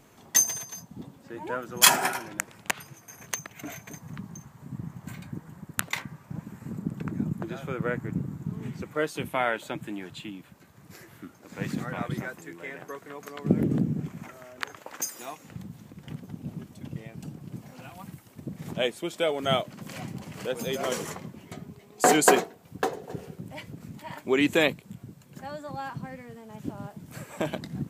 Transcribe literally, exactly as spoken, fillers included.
See, that was a lot of iron in it. And just for the record, suppressive fire is something you achieve. A basic fire. You got two cans broken open over there? Uh, no? Two cans. That one? Hey, switch that one out. That's eight hundred. Susie, what do you think? That was a lot harder than I thought.